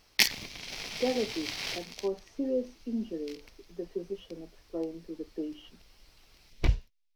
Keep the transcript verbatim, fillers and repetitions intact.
Gallagher can cause serious injuries, the physician explained to the patient.